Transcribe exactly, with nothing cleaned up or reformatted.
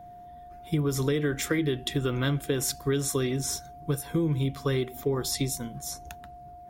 He was later traded to the Memphis Grizzlies, with whom he played four seasons.